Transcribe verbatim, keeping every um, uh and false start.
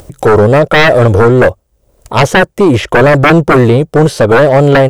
Corona काळ अणभवल्लो. आसात तीं इश्कोलां बंद पडलीं, पूण सगळें ऑनलायन.